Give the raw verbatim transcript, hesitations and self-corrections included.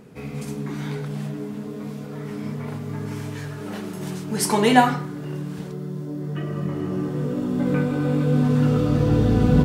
Où est-ce qu'on est là?